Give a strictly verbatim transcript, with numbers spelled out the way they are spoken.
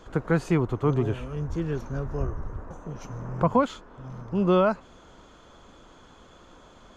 Так красиво тут выглядишь. Ну, интересная пара. Похож? Похож? Ну да.